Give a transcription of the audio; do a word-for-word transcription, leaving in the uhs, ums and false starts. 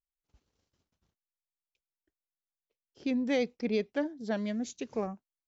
хендай крета замена стекла